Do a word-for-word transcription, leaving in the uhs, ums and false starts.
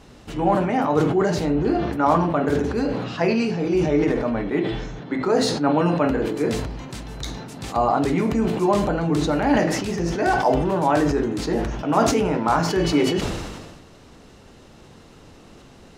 இன்னொன்றுமே அவர் கூட சேர்ந்து நானும் பண்ணுறதுக்கு highly highly highly recommended. Because நம்மளும் பண்ணுறதுக்கு அந்த யூடியூப் க்ளோன் பண்ண முடிச்சோன்னா எனக்கு சிஎஸ்எஸில் அவ்வளோ நாலேஜ் இருந்துச்சு. I'm not saying master CSS.